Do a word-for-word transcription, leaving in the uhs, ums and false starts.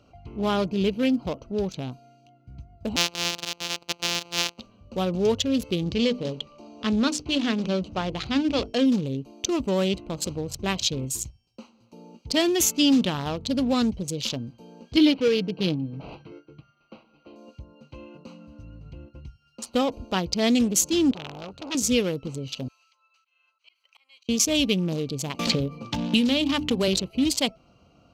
while delivering hot water. While water is being delivered, and must be handled by the handle only to avoid possible splashes. Turn the steam dial to the one position. Delivery begins. Stop by turning the steam dial to the zero position. If energy saving mode is active, you may have to wait a few seconds